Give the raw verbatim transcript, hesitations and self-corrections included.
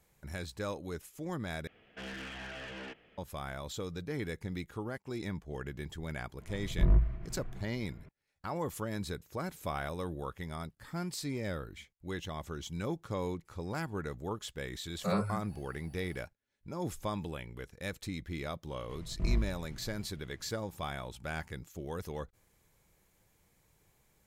and has dealt with formatting a file so the data can be correctly imported into an application. It's a pain. Our friends at Flatfile are working on Concierge, which offers no-code collaborative workspaces for uh-huh. onboarding data. No fumbling with F T P uploads, emailing sensitive Excel files back and forth, or